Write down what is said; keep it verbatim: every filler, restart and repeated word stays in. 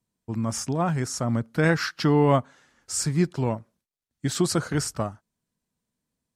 наслаги саме те, що світло Ісуса Христа